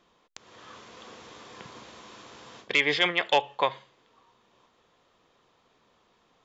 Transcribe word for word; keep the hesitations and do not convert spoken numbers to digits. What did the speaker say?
Привяжи мне okko.